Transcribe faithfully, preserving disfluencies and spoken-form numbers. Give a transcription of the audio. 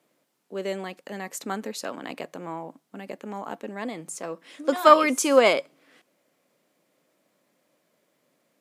within like the next month or so when I get them all when I get them all up and running. So look nice. forward to it.